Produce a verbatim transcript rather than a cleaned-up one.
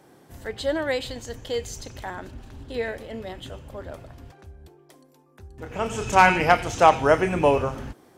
for generations of kids to come here in Rancho Cordova. There comes a time we have to stop revving the motor